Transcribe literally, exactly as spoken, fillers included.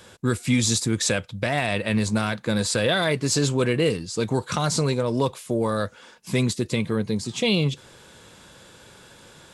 refuses to accept bad and is not going to say, all right, this is what it is. Like, we're constantly going to look for things to tinker and things to change.